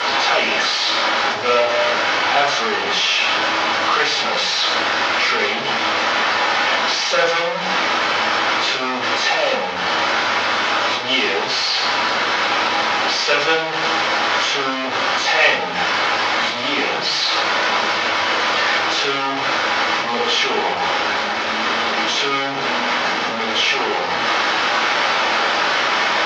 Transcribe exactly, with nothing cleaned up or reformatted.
takes the average Christmas tree seven to ten years, seven to ten years to mature, to mature.